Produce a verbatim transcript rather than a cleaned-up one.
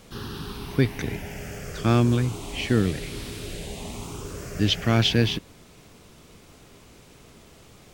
quickly, calmly, surely. This process